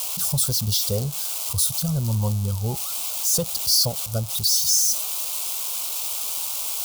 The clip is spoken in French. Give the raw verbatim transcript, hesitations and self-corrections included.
Françoise Bechtel pour soutenir l'amendement numéro sept cent vingt-six.